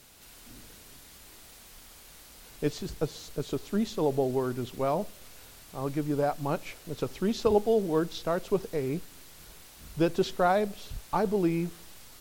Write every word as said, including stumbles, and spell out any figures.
It's just a, it's a three-syllable word as well. I'll give you that much. It's a three-syllable word, starts with A, that describes, I believe,